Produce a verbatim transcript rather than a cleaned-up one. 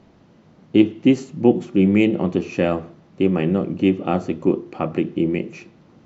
if these books remain on the shelf they might not give us a good public image